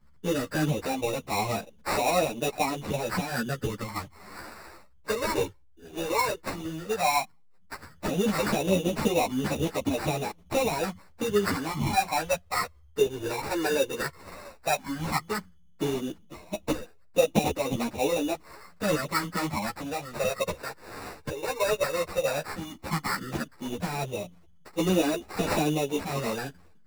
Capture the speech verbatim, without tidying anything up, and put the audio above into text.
呢個雞同雞冇得講啊！所有人都關注係，所有人都叫做係。咁咧，如果係自呢個整體上咧已經超過五十一個 percent 啦，即係話咧，基本上咧香港一百段娛樂新聞裏邊咧，就五十一段嘅報導同埋討論咧，都係有關雞頭啊，佔咗五十一個 percent。平均每一日咧出嚟一千七百五十二單嘅，咁樣樣即係相當之犀利啦。